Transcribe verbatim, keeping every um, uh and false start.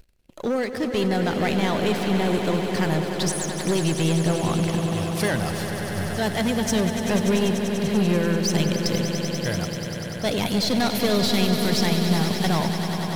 Or it could be no, not right now, if you know that they'll kind of just leave you be and go on. Fair enough. So I, I think that's a, a read who you're saying it to. Fair enough. But yeah, you should not feel ashamed for saying no at all.